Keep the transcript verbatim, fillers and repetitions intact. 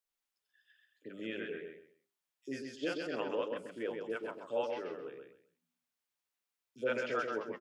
community is just going to look and feel different culturally than a church where